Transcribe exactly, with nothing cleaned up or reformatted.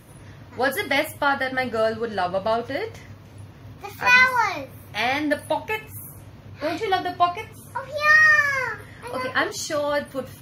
What's the best part that my girl would love about it? The flowers. And the pockets. Don't you love the pockets? Oh yeah. I okay, I'm sure it would